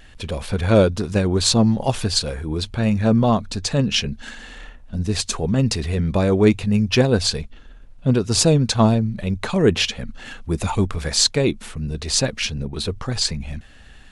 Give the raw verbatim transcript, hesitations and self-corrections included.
Didov had heard that there was some officer who was paying her marked attention, and this tormented him by awakening jealousy, and at the same time encouraged him with the hope of escape from the deception that was oppressing him.